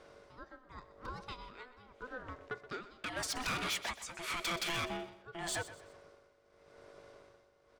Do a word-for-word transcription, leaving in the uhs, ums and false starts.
Hier müssen keine Spätze gefüttert werden. Nur so